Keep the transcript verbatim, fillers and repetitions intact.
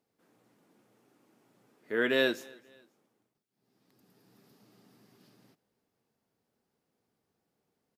Here it is.